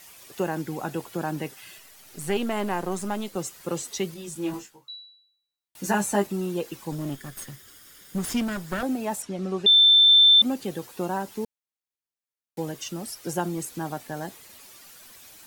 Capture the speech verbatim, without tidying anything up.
doktorandů a doktorandek, zejména rozmanitost prostředí, z něhož zásadní je i komunikace. Musíme velmi jasně mluvit o hodnotě doktorátu, společnost, zaměstnavatele,